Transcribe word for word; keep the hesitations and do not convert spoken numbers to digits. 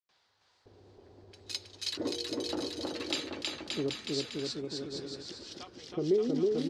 For me, for me,